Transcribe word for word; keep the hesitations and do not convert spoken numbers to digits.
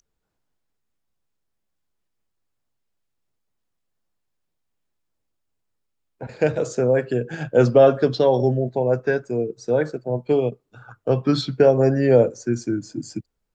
C'est vrai qu'elle se balade comme ça en remontant la tête. euh, C'est vrai que ça fait un peu, un peu Superman. Ouais. C'est, c'est, c'est, c'est